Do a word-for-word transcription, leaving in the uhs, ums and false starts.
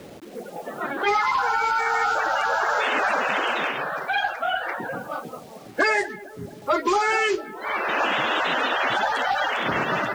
Pig! I'm blind!